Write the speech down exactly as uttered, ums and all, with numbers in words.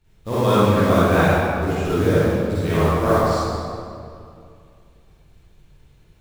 No one can buy that which the veil is beyond price.